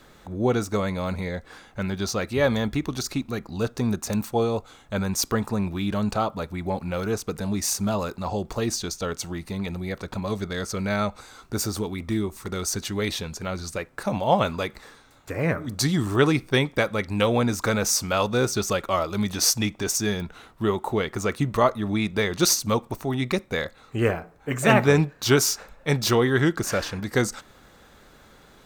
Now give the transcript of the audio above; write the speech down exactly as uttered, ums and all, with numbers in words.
what is going on here? And they're just like, yeah, man, people just keep like lifting the tinfoil and then sprinkling weed on top like we won't notice, but then we smell it and the whole place just starts reeking and then we have to come over there. So now this is what we do for those situations. And I was just like, come on, like, damn, do you really think that like no one is gonna smell this? Just like, all right, let me just sneak this in real quick, because like you brought your weed there, just smoke before you get there. Yeah, exactly. And then just enjoy your hookah session, because